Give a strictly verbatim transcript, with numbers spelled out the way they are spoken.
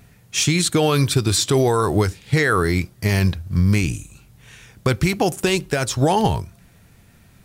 She's going to the store with Harry and me. But people think that's wrong.